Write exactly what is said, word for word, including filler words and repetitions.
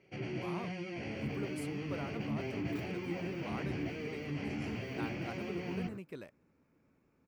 Wow! இவ்வளவு சூப்பரான bathroom இருக்கிற வீடு வாடகைக்கு கிடைக்கும்னு நான் கனவுல கூட நினைக்கல.